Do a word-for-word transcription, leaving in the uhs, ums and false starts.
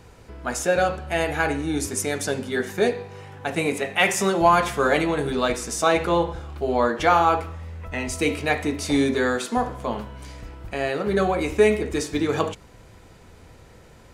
my setup and how to use the Samsung Gear Fit. I think it's an excellent watch for anyone who likes to cycle or jog and stay connected to their smartphone. And let me know what you think, if this video helped you.